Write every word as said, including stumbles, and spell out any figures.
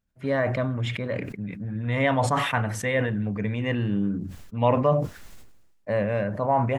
فيها كم مشكلة، إن هي مصحة نفسية للمجرمين المرضى. آه، طبعا